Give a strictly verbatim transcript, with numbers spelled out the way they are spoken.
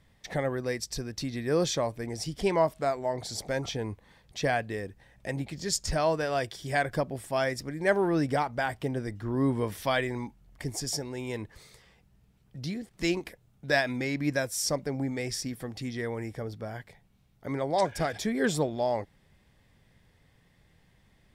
kind of relates to the T J Dillashaw thing, is he came off that long suspension, Chad did, and you could just tell that like he had a couple fights, but he never really got back into the groove of fighting consistently. And do you think that maybe that's something we may see from T J when he comes back? I mean, a long time. Two years is a long